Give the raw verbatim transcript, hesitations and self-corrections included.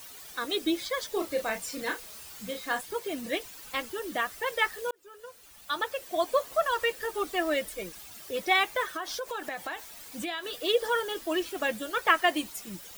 আমি বিশ্বাস করতে পারছি না যে স্বাস্থ্য কেন্দ্রে একজন ডাক্তার দেখানোর জন্য আমাকে কতক্ষণ অপেক্ষা করতে হয়েছে। এটা একটা হাস্যকর ব্যাপার যে আমি এই ধরনের পরিষেবার জন্য টাকা দিচ্ছি।